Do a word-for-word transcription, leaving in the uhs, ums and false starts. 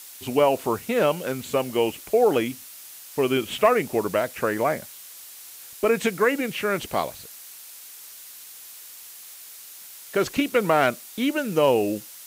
well for him and some goes poorly for the starting quarterback, Trey Lance. But it's a great insurance policy. Because keep in mind, even though